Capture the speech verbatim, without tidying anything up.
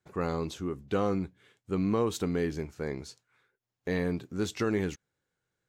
backgrounds who have done the most amazing things. And this journey has